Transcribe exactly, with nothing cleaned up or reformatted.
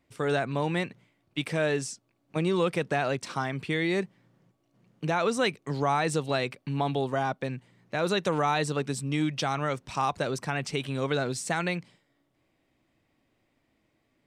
for that moment, because when you look at that like time period, that was like rise of like mumble rap, and that was like the rise of like this new genre of pop that was kind of taking over, that was sounding